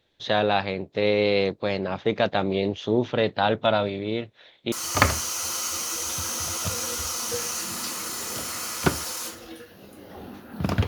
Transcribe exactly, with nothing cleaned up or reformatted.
O sea, la gente pues en África también sufre tal para vivir. Y